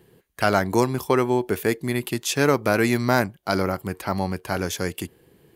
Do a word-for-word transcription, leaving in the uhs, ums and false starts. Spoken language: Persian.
تلنگر میخوره و به فکر میره که چرا برای من علیرغم تمام تلاشایی که